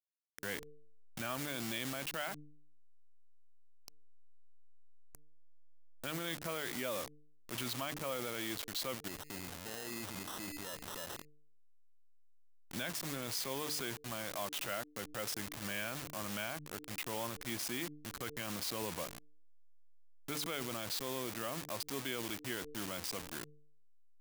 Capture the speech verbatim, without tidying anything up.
Great. Now I'm going to name my track. And I'm going to color it yellow, which is my color that I use for subgroup. It is very easy to see throughout the session. Next, I'm going to solo safe my aux track by pressing Command on a Mac or Control on a P C and clicking on the solo button. This way, when I solo a drum, I'll still be able to hear it through my subgroup.